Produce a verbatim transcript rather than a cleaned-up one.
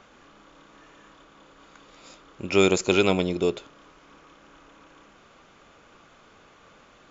джой расскажи нам анекдот